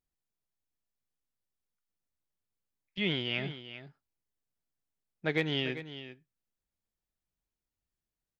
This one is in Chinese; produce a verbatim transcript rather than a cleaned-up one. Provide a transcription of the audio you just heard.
运营，那跟你